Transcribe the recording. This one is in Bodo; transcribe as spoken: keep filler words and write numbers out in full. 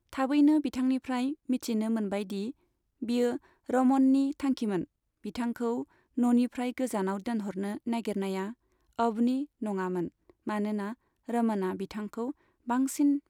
थाबैनो बिथांनिफ्राय मिथिनो मोनबाय दि बेयो रमननि थांखिमोन, बिथांखौ न'निफ्राय गोजानाव दोनहरनो नागिरनाया अभनि नङामोन, मानोना रमनआ बिथांखौ बांसिन